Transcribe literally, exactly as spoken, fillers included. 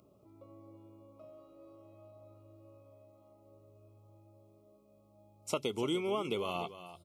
さてボリュームワンでは